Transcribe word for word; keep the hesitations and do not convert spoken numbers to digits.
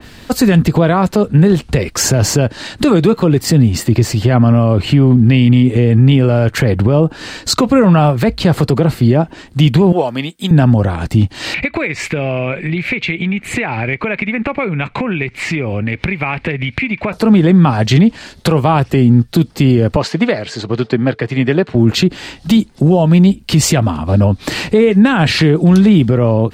negozio di antiquariato nel Texas, dove due collezionisti che si chiamano Hugh Naney e Neil Treadwell scoprirono una vecchia fotografia di due uomini innamorati, e questo li fece iniziare quella che diventò poi una collezione privata di più di quattromila immagini trovate in tutti i posti diversi, soprattutto in mercatini delle pulci, di uomini che si amavano. E nasce un libro